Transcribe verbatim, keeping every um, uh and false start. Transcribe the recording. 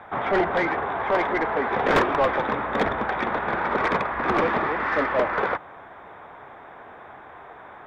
twenty p, twenty quid a piece. twenty-five.